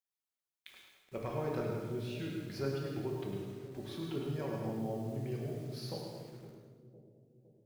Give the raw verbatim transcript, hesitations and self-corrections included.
La parole est à Monsieur Xavier Breton, pour soutenir l'amendement numéro cent.